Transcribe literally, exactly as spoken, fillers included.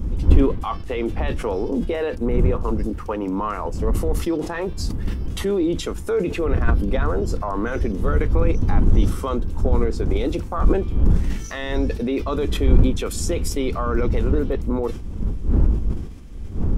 two octane petrol will get it maybe one hundred twenty miles. There are four fuel tanks, two each of thirty-two and a half gallons are mounted vertically at the front corners of the engine compartment, and the other two each of sixty are located a little bit more